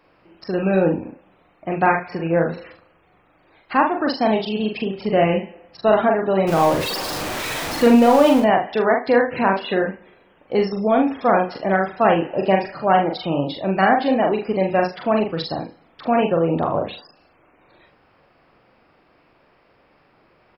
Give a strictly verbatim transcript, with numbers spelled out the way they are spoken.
to the moon, and back to the earth. Half a percent of G D P today is about one hundred billion dollars. So knowing that direct air capture is one front in our fight against climate change, imagine that we could invest twenty percent, twenty billion dollars.